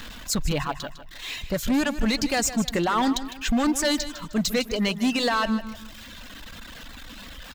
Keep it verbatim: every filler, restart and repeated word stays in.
zu viel hatte. Der frühere Politiker ist gut gelaunt, schmunzelt und wirkt energiegeladen